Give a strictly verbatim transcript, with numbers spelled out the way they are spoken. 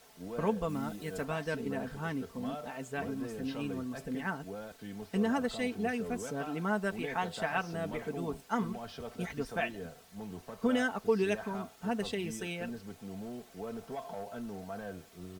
ربما يتبادر إلى أذهانكم أعزائي المستمعين والمستمعات أن هذا الشيء لا يفسر لماذا في حال شعرنا بحدوث أمر يحدث فعلا. هنا أقول لكم هذا الشيء يصير